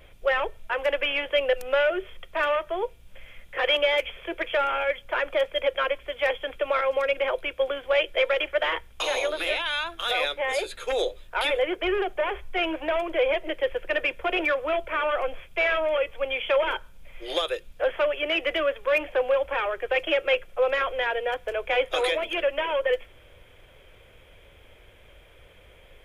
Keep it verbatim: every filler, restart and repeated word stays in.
Well, I'm going to be using the most powerful, cutting-edge, supercharged, time-tested hypnotic suggestions tomorrow morning to help people lose weight. They ready for that? Oh, yeah, yeah. I am. Okay. This is cool. All right, these are the best things known to hypnotists. It's going to be putting your willpower on steroids when you show up. Love it. So what you need to do is bring some willpower, because I can't make a mountain out of nothing, okay? So okay. I want you to know that it's